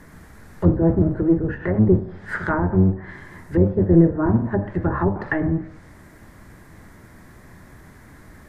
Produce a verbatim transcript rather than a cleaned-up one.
und sollten uns sowieso ständig fragen, welche Relevanz hat überhaupt ein